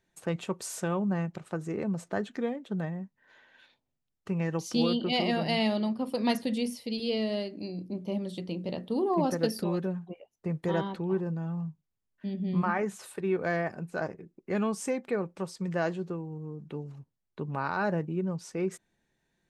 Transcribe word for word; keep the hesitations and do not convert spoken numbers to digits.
bastante opção, né, para fazer. É uma cidade grande, né? Tem aeroporto, Sim, é, tudo, eu, né? é, eu nunca fui. Mas tu diz fria em, em termos de temperatura ou as pessoas são Temperatura, frias? Ah, tá. temperatura, não. Uhum. Mais frio, é, eu não sei porque a proximidade do, do, do mar ali, não sei.